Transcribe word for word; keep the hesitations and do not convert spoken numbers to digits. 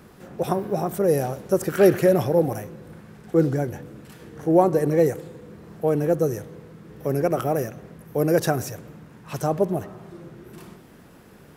waxaan waxaan filayaa dadka qaybkeena hore maray waynu gaagna Rwanda inaga yar oo inaga dad yar oo inaga dhaqaale yar oo inaga chance yar hataa bad male